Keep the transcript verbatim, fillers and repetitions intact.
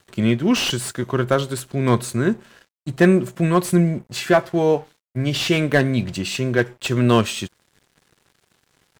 Taki najdłuższy z korytarzy to jest północny i ten w północnym światło nie sięga nigdzie, sięga ciemności.